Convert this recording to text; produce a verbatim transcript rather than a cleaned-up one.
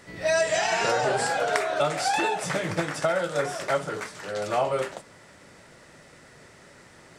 Unstinting and tireless effort. I love it.